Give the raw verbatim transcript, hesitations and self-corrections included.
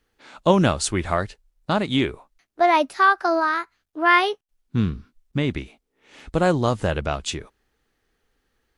Oh no, sweetheart, not at you. But I talk a lot, right? Hmm, maybe. But I love that about you.